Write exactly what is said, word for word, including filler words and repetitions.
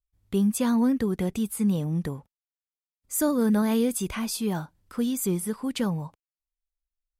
并将温度的低至廿五度。稍后侬还有其他需要，可以随时呼叫我。